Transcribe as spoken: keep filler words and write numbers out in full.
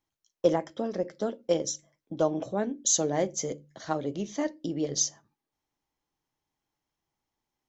El actual rector es don Juan Solaeche Jaureguizar y Bielsa.